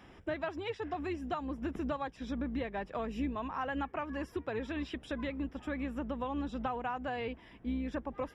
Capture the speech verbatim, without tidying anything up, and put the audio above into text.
Najważniejsze to wyjść z domu, zdecydować się, żeby biegać, o, zimą, ale naprawdę jest super. Jeżeli się przebiegnie, to człowiek jest zadowolony, że dał radę i, i że po prostu